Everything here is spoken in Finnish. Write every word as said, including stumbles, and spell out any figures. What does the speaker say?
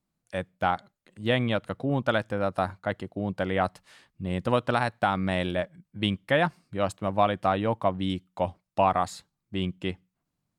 että jengi, jotka kuuntelette tätä, kaikki kuuntelijat, niin te voitte lähettää meille vinkkejä, joista me valitaan joka viikko paras vinkki